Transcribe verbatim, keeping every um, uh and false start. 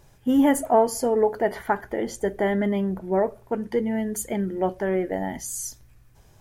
He has also looked at factors determining work continuance in lottery winners.